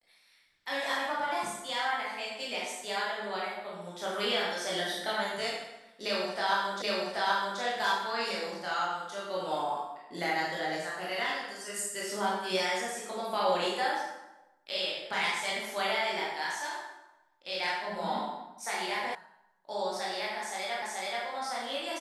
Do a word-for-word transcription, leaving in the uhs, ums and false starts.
A mi a mi papá le hastiaba a la gente y le hastiaba los lugares con mucho ruido, entonces, lógicamente, le gustaba mucho le gustaba mucho el campo y le gustaba mucho como la naturaleza en general. Entonces, de sus actividades así como favoritas, eh, para hacer fuera de la casa, era Ujú. como salir a pe o salir a cazar, era cazar, era como salir y